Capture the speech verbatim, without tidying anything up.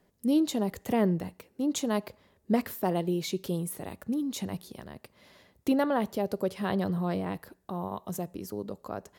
Nincsenek trendek, nincsenek megfelelési kényszerek, nincsenek ilyenek. Ti nem látjátok, hogy hányan hallják a, az epizódokat.